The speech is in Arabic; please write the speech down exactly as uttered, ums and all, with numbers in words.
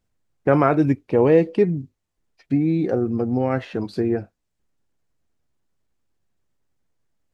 كم عدد الكواكب في المجموعة الشمسية؟